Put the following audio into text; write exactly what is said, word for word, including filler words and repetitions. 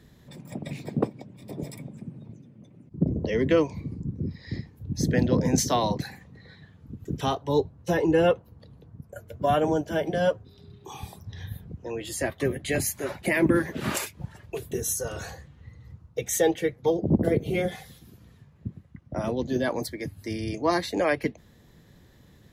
There we go. Spindle installed. The top bolt tightened up, the bottom one tightened up, and we just have to adjust the camber with this uh, eccentric bolt right here. Uh, we'll do that once we get the, well actually no, I could